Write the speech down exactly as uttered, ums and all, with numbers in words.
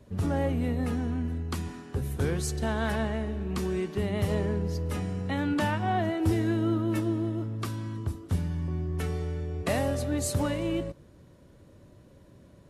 Playing the first time we danced, and I knew as we swayed